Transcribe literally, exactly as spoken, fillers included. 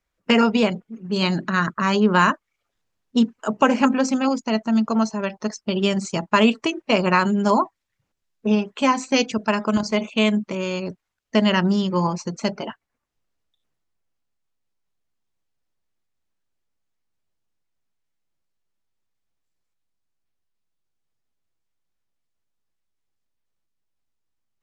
Pero bien, bien, ah, ahí va. Y, por ejemplo, sí me gustaría también como saber tu experiencia para irte integrando, eh, ¿qué has hecho para conocer gente, tener amigos, etcétera?